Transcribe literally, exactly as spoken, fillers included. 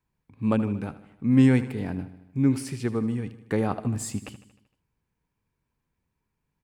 ꯃꯅꯨꯡꯗ ꯃꯤꯑꯣꯏ ꯀꯌꯥꯅ ꯅꯨꯡꯁꯤꯖꯕ ꯃꯤꯑꯣꯏ ꯀꯌꯥ ꯑꯃ ꯁꯤꯈꯤ꯫